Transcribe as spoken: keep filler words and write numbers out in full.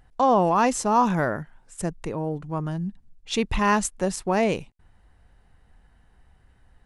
"Oh, I saw her," said the old woman. "She passed this way."